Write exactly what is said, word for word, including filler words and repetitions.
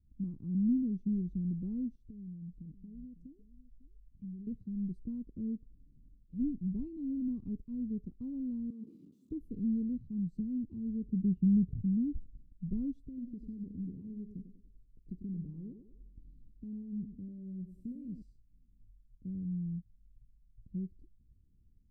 Maar aminozuren zijn de bouwstenen van eiwitten. En je lichaam bestaat ook he- bijna helemaal uit eiwitten. Allerlei stoffen in je lichaam zijn eiwitten. Dus je moet genoeg bouwsteentjes hebben om die eiwitten te kunnen bouwen. En uh, vlees um, heeft